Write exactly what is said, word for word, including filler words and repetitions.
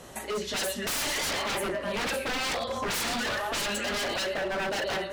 is just as a beautiful crown from it with a little bit of